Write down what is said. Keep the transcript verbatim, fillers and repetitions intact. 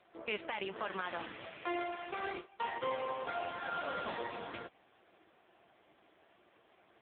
Estar informado.